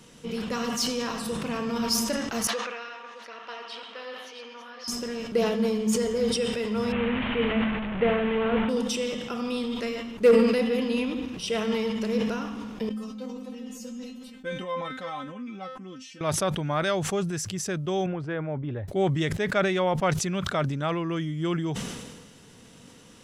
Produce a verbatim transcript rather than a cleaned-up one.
Dedicație asupra noastră, asupra capacității noastre de a ne înțelege pe noi înșine, de a ne aduce aminte de unde venim și a ne întreba încotro vrem să mergem. Pentru a marca anul, la Cluj și la Satul Mare au fost deschise două muzee mobile, cu obiecte care i-au aparținut cardinalului Iuliu